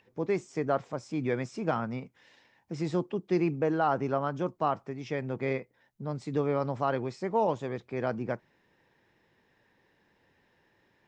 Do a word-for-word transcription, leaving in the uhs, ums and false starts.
potesse dar fastidio ai messicani e si sono tutti ribellati, la maggior parte dicendo che non si dovevano fare queste cose perché era di cattiva